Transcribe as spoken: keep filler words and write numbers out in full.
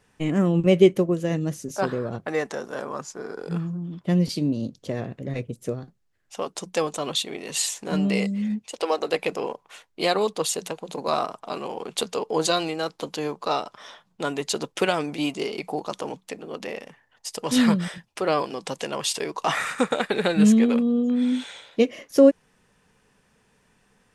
えうん、おめでとうございます、それあ、は。ありがとうございます。うん、楽しみ、じゃあ、来月は。そう、とっても楽しみです。うなんで、ん、ちょっとまだだけど、やろうとしてたことが、あの、ちょっとおじゃんになったというか、なんでちょっとプラン ビー で行こうかと思ってるので、ちょっとまた うん、プランの立て直しというかあれなんうですけど。ん。え、そう